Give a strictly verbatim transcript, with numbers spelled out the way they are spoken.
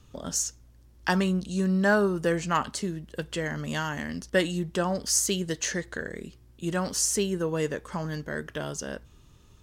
I mean, you know there's not two of Jeremy Irons, but you don't see the trickery. You don't see the way that Cronenberg does it.